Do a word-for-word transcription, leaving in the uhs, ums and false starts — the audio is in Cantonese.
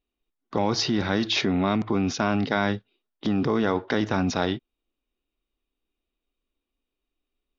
嗰次喺荃灣半山街見到有雞蛋仔